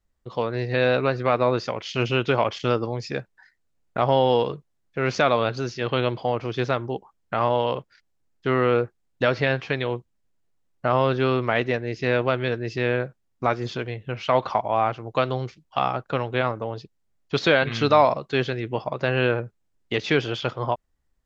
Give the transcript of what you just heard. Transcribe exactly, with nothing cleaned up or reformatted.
口那些乱七八糟的小吃是最好吃的东西。然后就是下了晚自习会跟朋友出去散步，然后就是聊天吹牛，然后就买一点那些外面的那些垃圾食品，就是烧烤啊、什么关东煮啊，各种各样的东西。就虽然知嗯。道对身体不好，但是也确实是很好。